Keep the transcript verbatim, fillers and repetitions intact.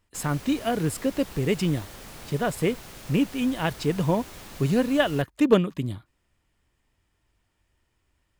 ᱥᱟᱱᱛᱤ ᱟᱨ ᱨᱟᱹᱥᱠᱟᱹ ᱛᱮ ᱯᱮᱨᱮᱡᱤᱧᱟ ᱪᱮᱫᱟᱜ ᱥᱮ ᱱᱤᱛ ᱤᱧ ᱟᱨ ᱪᱮᱫ ᱦᱚᱸ ᱩᱭᱦᱟᱹᱨ ᱨᱮᱭᱟᱜ ᱞᱟᱹᱠᱛᱤ ᱵᱟᱹᱱᱩᱜ ᱛᱤᱧᱟ ᱾